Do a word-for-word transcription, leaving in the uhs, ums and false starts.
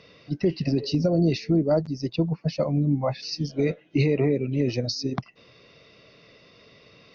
Igitekerezo cyiza abanyeshuri bagize cyo gufasha umwe mu basizwe iheruheru n'iyo Jenoside.